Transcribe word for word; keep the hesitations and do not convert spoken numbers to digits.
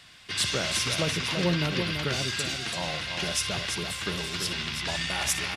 Express is like a core nugget of gratitude, all dressed up with frills and bombastic